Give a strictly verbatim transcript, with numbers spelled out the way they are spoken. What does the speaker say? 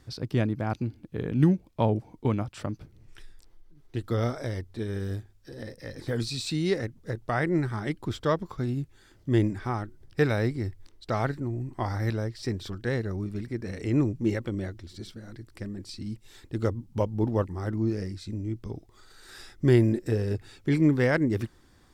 ageren i verden øh, nu og under Trump. Det gør, at øh, jeg vil sige, at, at Biden har ikke kunnet stoppe krige, men har heller ikke startet nogen, og har heller ikke sendt soldater ud, hvilket er endnu mere bemærkelsesværdigt, kan man sige. Det gør Bob Woodward meget ud af i sin nye bog. Men øh, hvilken verden, jeg vil